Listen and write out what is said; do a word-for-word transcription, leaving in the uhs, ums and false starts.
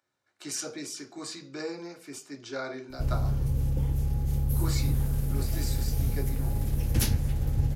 che sapesse così bene festeggiare il Natale. Così lo stesso si dica di noi.